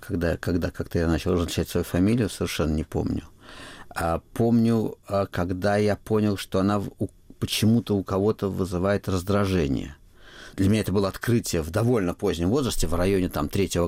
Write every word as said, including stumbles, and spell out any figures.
когда, когда как-то я начал различать свою фамилию, совершенно не помню. А помню, когда я понял, что она почему-то у кого-то вызывает раздражение. Для меня это было открытие в довольно позднем возрасте, в районе там, третьего